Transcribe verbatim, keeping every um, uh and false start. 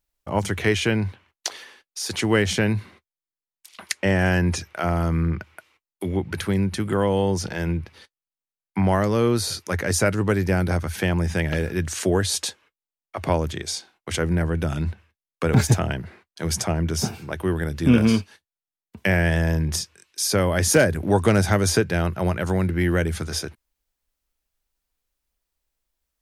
altercation situation, and um, w- between the two girls and Marlo's, like I sat everybody down to have a family thing. I did forced apologies, which I've never done, but it was time. It was time to, like, we were going to do mm-hmm. this. And so I said, we're going to have a sit down. I want everyone to be ready for the sit